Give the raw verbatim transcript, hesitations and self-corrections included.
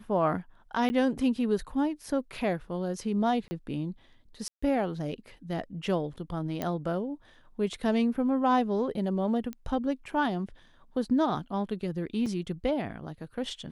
For I don't think he was quite so careful as he might have been to spare Lake that jolt upon the elbow, which, coming from a rival in a moment of public triumph, was not altogether easy to bear like a Christian.